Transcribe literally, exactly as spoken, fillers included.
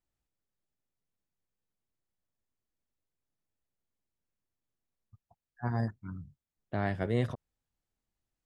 ได้ครับได้ครับยังไงขอ